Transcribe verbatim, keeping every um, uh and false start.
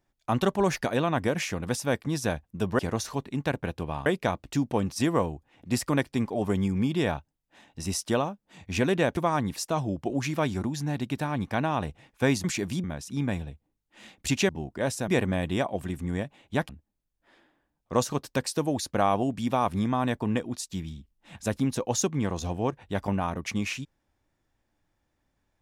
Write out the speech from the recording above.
Antropoložka Ilana Gershon ve své knize The Break rozchod interpretová Breakup two point oh, Disconnecting over New Media, zjistila, že lidé při vztahů používají různé digitální kanály, Facebook víme z e-maily. Přičemž výběr média ovlivňuje, jak rozchod textovou zprávou bývá vnímán jako neuctivý, zatímco osobní rozhovor jako náročnější.